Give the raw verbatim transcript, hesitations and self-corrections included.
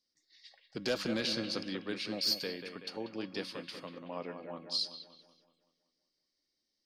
The definitions of the original stage were totally different from the modern ones.